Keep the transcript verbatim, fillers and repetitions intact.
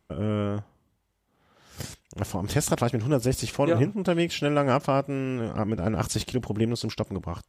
äh, vor am Testrad war ich mit hundertsechzig vorne ja. und hinten unterwegs, schnell lange Abfahrten, mit einundachtzig Kilo problemlos zum Stoppen gebracht.